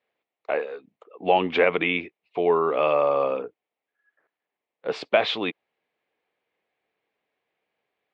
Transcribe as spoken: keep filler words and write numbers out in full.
uh, longevity for uh, especially